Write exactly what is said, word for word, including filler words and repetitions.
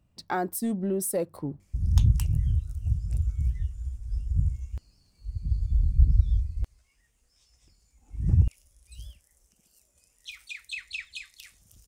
and two blue circles.